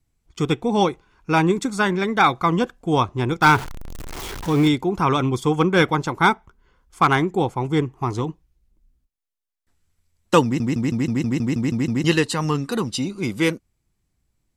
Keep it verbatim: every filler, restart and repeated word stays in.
Chủ tịch Quốc hội là những chức danh lãnh đạo cao nhất của nhà nước ta. Hội nghị cũng thảo luận một số vấn đề quan trọng khác. Phản ánh của phóng viên Hoàng Dũng. Tổng Bí thư nhiệt liệt chào mừng các đồng chí ủy viên